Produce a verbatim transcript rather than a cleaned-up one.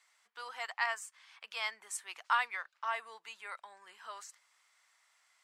Bluehead, as again this week I'm your I will be your only host.